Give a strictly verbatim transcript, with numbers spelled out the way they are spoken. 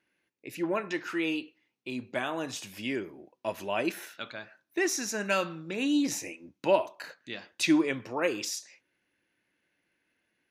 If you wanted to create a balanced view of life, okay, this is an amazing book yeah. to embrace.